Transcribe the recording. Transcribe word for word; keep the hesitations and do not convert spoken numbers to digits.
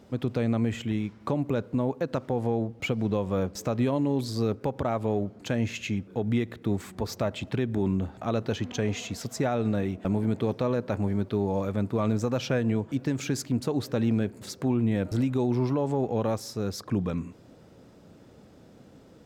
My tutaj na myśli kompletną, etapową przebudowę stadionu z poprawą części obiektów w postaci trybun, ale też i części socjalnej. Mówimy tu o toaletach, mówimy tu o ewentualnym zadaszeniu i tym wszystkim, co ustalimy wspólnie z Ligą Żużlową oraz z klubem.